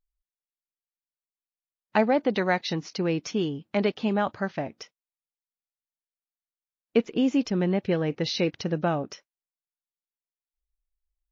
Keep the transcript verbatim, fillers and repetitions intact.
I read the directions to a T, and it came out perfect. It's easy to manipulate the shape to the boat.